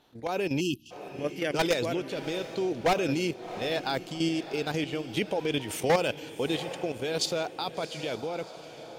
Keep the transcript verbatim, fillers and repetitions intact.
Guarani. Aliás, loteamento Guarani, né, aqui na região de Palmeira de Fora, onde a gente conversa a partir de agora